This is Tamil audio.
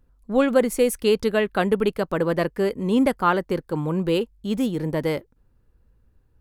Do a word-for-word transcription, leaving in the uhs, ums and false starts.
உள்வரிசை ஸ்கேட்டுகள் கண்டுபிடிக்கப்படுவதற்கு நீண்ட காலத்திற்கு முன்பே இது இருந்தது.